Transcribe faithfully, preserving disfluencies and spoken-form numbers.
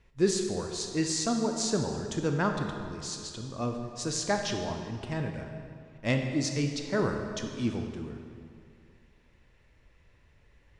This force is somewhat similar to the mounted police system of Saskatchewan in Canada, and is a terror to evildoers.